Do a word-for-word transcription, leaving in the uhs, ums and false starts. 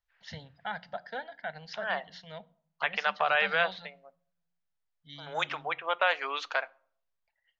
Sim. Ah, que bacana, cara. Não sabia É, disso, não. aqui na Interessante, é Paraíba é vantajoso. assim, mano. Muito, E. muito vantajoso, cara.